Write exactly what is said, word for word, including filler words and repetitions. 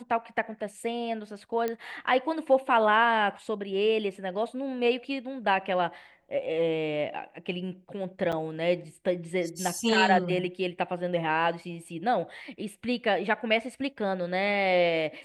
tal o que tá acontecendo, essas coisas. Aí quando for falar sobre ele, esse negócio, no meio que não dá aquela é, é, aquele encontrão, né? De tá- dizer na cara dele Sim. que ele tá fazendo errado, se, se não, explica, já começa explicando, né?